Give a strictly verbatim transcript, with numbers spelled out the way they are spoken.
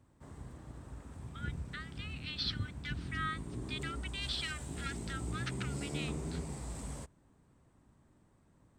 On elder issued the franc denomination was the most prominent.